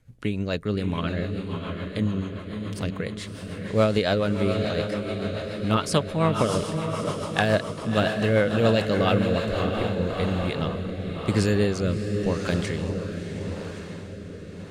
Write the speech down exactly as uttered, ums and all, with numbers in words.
being like really modern and like rich, while the other one being like not so poor, but like, uh, but there there are like a lot more poor people in Vietnam because it is a poor country.